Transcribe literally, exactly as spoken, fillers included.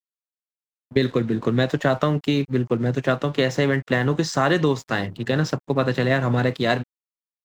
बिल्कुल, बिल्कुल। मैं तो चाहता हूँ कि बिल्कुल, मैं तो चाहता हूँ कि ऐसा इवेंट प्लान हो कि सारे दोस्त आएँ, ठीक है ना? सबको पता चले यार हमारा कि यार